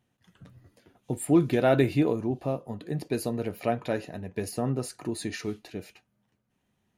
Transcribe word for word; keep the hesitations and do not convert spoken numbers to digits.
Obwohl gerade hier Europa und insbesondere Frankreich eine besonders große Schuld trifft.